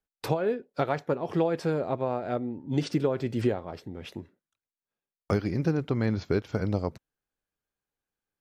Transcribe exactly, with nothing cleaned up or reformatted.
toll, erreicht man auch Leute, aber ähm, nicht die Leute, die wir erreichen möchten. Eure Internetdomain ist weltveränderer.